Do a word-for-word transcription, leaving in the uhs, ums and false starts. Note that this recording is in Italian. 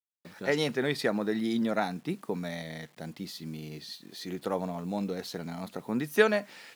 E niente, noi siamo degli ignoranti, come tantissimi si ritrovano al mondo a essere nella nostra condizione.